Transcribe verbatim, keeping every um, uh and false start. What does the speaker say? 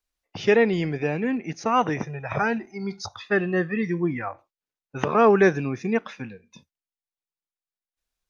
Kra n yimdanen ittɣaḍ-iten lḥal imi tteqfalen abrid wiyaḍ, dɣa ula d nutni qeflen-t.